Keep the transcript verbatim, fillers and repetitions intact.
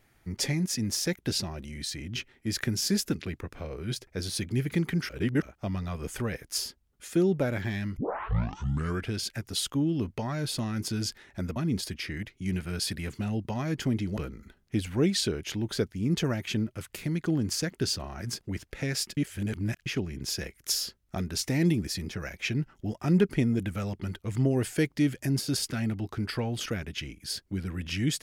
Intense insecticide usage is consistently proposed as a significant contributor, among other threats. Phil Batterham, Emeritus at the School of Biosciences and the Bine Institute, University of Melbourne, Bio twenty-one. His research looks at the interaction of chemical insecticides with pest and natural insects. Understanding this interaction will underpin the development of more effective and sustainable control strategies, with a reduced